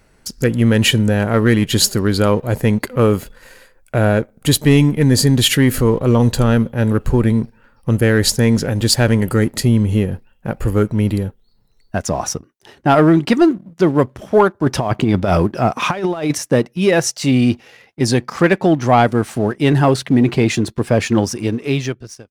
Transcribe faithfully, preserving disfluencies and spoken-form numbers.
that you mentioned there are really just the result, I think, of uh, just being in this industry for a long time and reporting on various things and just having a great team here at Provoke Media. That's awesome. Now, Arun, given the report we're talking about uh, highlights that E S G is a critical driver for in-house communications professionals in Asia Pacific.